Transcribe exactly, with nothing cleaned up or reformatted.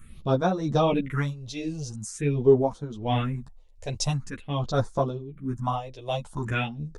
My valley-guarded granges and silver waters wide, contented heart I followed with my delightful guide.